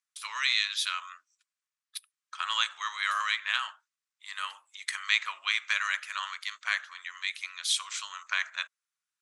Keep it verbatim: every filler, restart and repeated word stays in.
story is um, kind of like where we are right now. You know, you can make a way better economic impact when you're making a social impact that